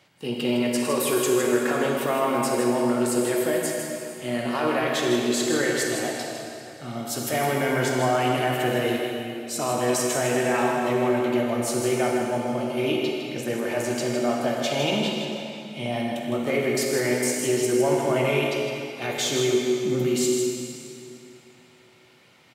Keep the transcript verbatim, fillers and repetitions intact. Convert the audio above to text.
thinking it's closer to where they're coming from and so they won't notice a difference. And I would actually discourage that. Um, some family members of mine, after they saw this, tried it out, and they wanted to get one, so they got the one point eight because they were hesitant about that change. And what they've experienced is the one point eight actually released